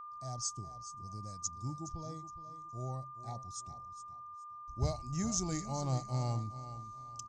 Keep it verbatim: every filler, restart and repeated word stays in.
app stores, whether that's Google Play or Apple Store. Well, usually on a um,